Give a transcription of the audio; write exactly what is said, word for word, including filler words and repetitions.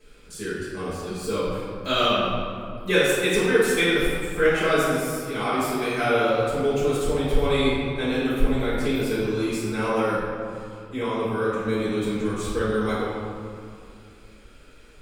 series, honestly. So, um, yeah, it's, it's a weird state of the franchises. You know, obviously they had a tumultuous twenty twenty and end of twenty nineteen, to say the least, and now they're, you know, on the verge of maybe losing George Springer, Michael